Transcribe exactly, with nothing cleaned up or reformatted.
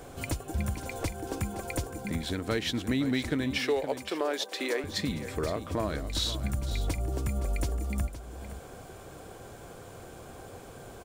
These innovations mean we can ensure optimized T A T for our clients.